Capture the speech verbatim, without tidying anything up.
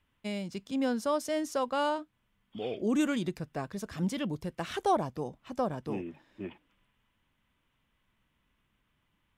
이제 끼면서 센서가 뭐 오류를 일으켰다. 그래서 감지를 못했다 하더라도 하더라도 네, 네.